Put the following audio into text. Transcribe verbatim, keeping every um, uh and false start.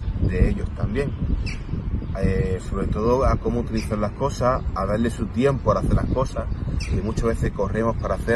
de ellos también. Eh, sobre todo a cómo utilizar las cosas, a darle su tiempo para hacer las cosas, que muchas veces corremos para hacer